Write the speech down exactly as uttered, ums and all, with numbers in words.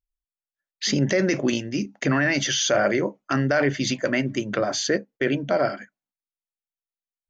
Si intende quindi che non è necessario andare fisicamente in classe per imparare.